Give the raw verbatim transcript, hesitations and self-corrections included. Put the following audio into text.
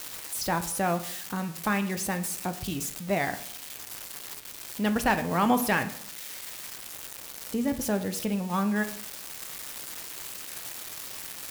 stuff. So um, find your sense of peace there. Number seven, we're almost done. These episodes are just getting longer.